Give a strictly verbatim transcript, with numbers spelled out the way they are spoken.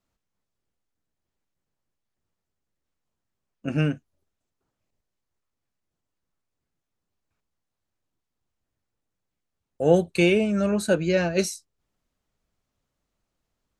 Ujú. Ok, no lo sabía. Es,